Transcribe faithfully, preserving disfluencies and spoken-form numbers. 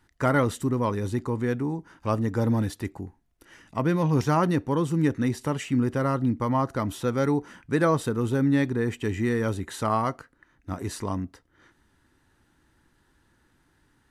Karel studoval jazykovědu, hlavně germanistiku. Aby mohl řádně porozumět nejstarším literárním památkám severu, vydal se do země, kde ještě žije jazyk sák, na Island.